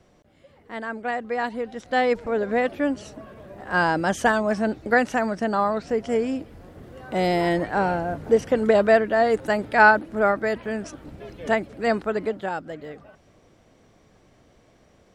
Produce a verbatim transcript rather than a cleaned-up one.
And I'm glad to be out here to stay for the veterans. Uh, my son was in, grandson was in R O C T, and uh, this couldn't be a better day. Thank God for our veterans. Thank them for the good job they do.